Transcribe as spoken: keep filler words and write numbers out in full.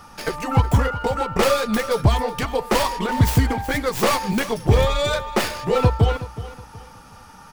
If you a crip or a blood, nigga, I don't give a fuck. Let me see them fingers up, nigga, what? Roll up on